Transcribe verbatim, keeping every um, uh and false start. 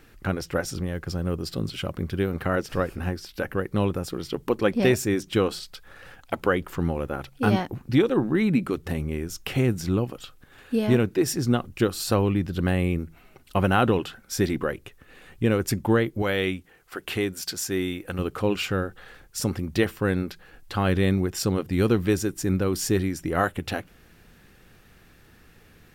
kind of stresses me out because I know there's tons of shopping to do and cards to write and house to decorate and all of that sort of stuff. But like yeah. this is just a break from all of that. Yeah. And the other really good thing is kids love it. Yeah. You know, this is not just solely the domain of an adult city break. You know, it's a great way for kids to see another culture, something different, tied in with some of the other visits in those cities, the architect.